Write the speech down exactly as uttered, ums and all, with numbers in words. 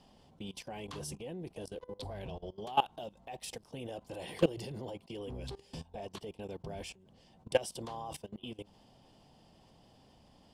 be trying this again because it required a lot of extra cleanup that I really didn't like dealing with. I had to take another brush and dust them off and even